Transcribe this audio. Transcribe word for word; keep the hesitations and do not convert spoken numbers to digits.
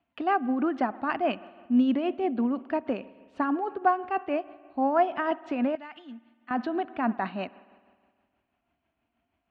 ᱮᱠᱞᱟ ᱵᱩᱨᱩ ᱡᱟᱯᱟᱜ ᱨᱮ ᱱᱤᱨᱟᱹᱭ ᱛᱮ ᱫᱩᱲᱩᱵ ᱠᱟᱛᱮ ᱥᱟᱹᱢᱩᱫ ᱵᱟᱝ ᱠᱟᱛᱮ ᱦᱚᱭ ᱟᱨ ᱪᱮᱬᱮ ᱨᱟᱜ ᱤᱧ ᱟᱸᱡᱚᱢᱮᱫ ᱠᱟᱱ ᱛᱟᱦᱮᱸᱫ ᱾